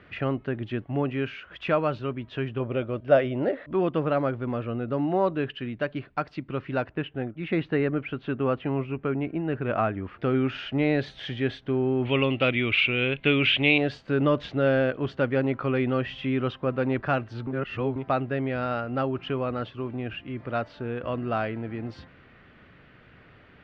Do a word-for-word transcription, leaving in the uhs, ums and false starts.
świątek, gdzie młodzież chciała zrobić coś dobrego dla innych. Było to w ramach Wymarzony Dom Młodych, czyli takich akcji profilaktycznych. Dzisiaj stajemy przed sytuacją już zupełnie innych realiów. To już nie jest trzydziestu wolontariuszy, to już nie jest nocne ustawianie kolejności, rozkładanie kart z groszą. Pandemia nauczyła nas również i pracy online, więc